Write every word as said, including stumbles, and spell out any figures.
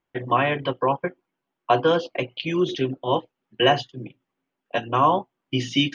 admired the prophet, others accused him of blasphemy, and now he seeks